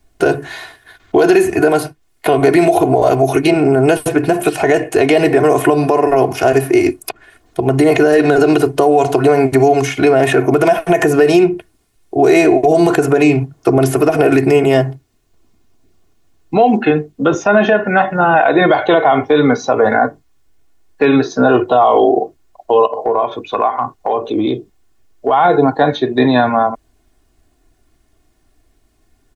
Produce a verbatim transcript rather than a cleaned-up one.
ولاد رزق ده مثلا كانوا جايبين مخرج مخرجين ناس بتنفذ حاجات اجانب يعملوا افلام بره ومش عارف ايه. طب ما الدنيا كده ما دام بتتطور، طب ليه ما نجيبهمش؟ ليه ما يشاركوا ما دام احنا كسبانين وايه وهم كسبانين؟ طب ما نستفاد احنا الاثنين يعني. ممكن، بس انا شايف ان احنا اديني بحكي لك عن فيلم السبعينات. فيلم السيناريو بتاعه خرا- خرافي بصراحة، حوار كبير وعادي، ما كانش الدنيا ما